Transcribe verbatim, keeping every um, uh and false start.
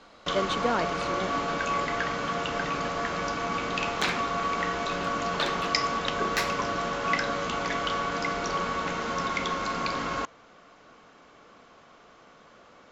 Then she died, as you know.